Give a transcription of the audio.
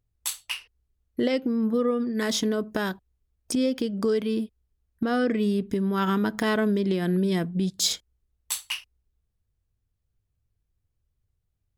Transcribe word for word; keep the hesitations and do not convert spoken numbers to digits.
Lake Mburu National Park tye ki godi ma ori pi mwaka makato milion mia abic.